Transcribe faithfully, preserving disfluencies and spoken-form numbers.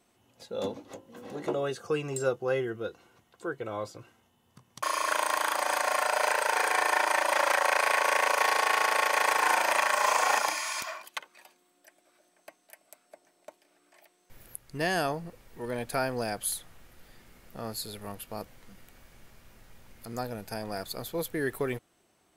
So we can always clean these up later, but freaking awesome. Now we're going to time lapse. Oh, this is the wrong spot. I'm not going to time lapse. I'm supposed to be recording